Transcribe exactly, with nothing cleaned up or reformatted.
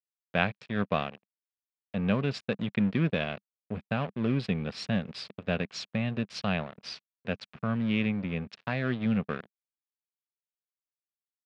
back to your body. And notice that you can do that without losing the sense of that expanded silence that's permeating the entire universe.